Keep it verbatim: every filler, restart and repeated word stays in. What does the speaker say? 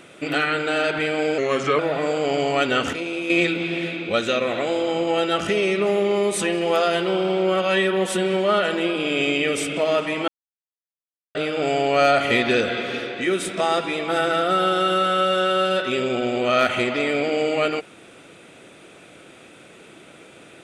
أعناب وزرع ونخيل وزرع ونخيل صنوان وغير صنوان يسقى بماء واحد يسقى بماء واحد